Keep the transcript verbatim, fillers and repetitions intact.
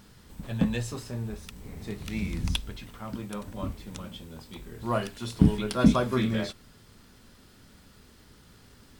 And then this will send this to these, but you probably don't want too much in the speakers. Right, just a little Fe- bit. That's like bringing these.